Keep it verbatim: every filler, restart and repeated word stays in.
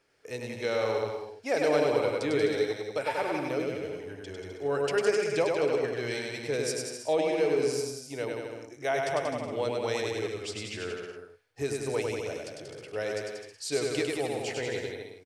and you go, yeah, no, I know what I'm doing, but how do we know you know what you're doing? Or it turns out you don't know what you're doing because all you know is, you know, a guy taught you one way to do a procedure, his the way he liked to do it, right? So get formal training.